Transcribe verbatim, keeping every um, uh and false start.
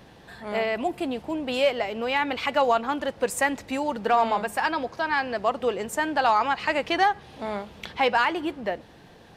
آه ممكن يكون بيقلق انه يعمل حاجه مية بالمية بيور دراما. مم. بس انا مقتنعه ان برضو الانسان ده لو عمل حاجه كده هيبقى عالي جدا.